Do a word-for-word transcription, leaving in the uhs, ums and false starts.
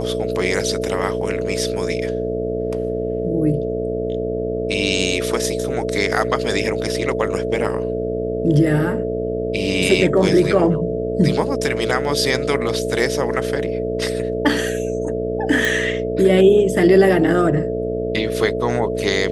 sus compañeras de trabajo el mismo día. Uy. Y fue así como que ambas me dijeron que sí, lo cual no esperaba. Ya. Y se te complicó. Pues, de modo, terminamos yendo los tres a una feria. Y ahí salió la ganadora. Y fue como que